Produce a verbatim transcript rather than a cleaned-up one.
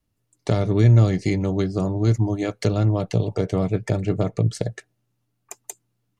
Darwin oedd un o wyddonwyr mwyaf dylanwadol y bedwaredd ganrif ar bymtheg.